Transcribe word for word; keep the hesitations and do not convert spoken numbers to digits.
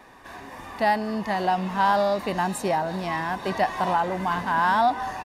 Dan dalam hal finansialnya tidak terlalu mahal.